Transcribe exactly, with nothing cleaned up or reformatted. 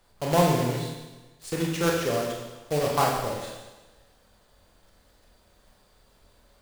Among these, city churchyards hold a high place.